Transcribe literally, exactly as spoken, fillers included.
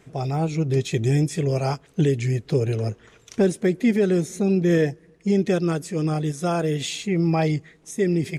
apanajul decidenților, a legiuitorilor. Perspectivele sunt de internaționalizare și mai semnificative.